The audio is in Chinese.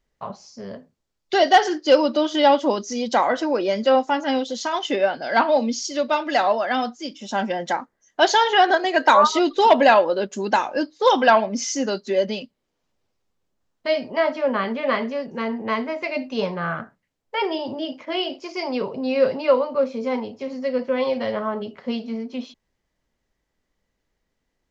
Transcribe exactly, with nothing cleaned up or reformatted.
考试。对，但是结果都是要求我自己找，而且我研究的方向又是商学院的，然后我们系就帮不了我，让我自己去商学院找，而商学院的那个导师又做不了我的主导，又做不了我们系的决定。对，那就难就难就难难在这个点呐、那你你可以就是你有你有你有问过学校，你就是这个专业的，然后你可以就是继续